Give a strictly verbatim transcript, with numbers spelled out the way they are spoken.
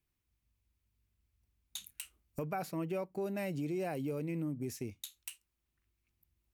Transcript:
ọbásanjọ́ kó nàìjíríà yọ nínú gbèsè.